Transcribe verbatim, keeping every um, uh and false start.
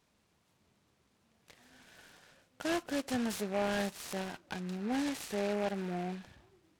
как это называется аниме сейлор мун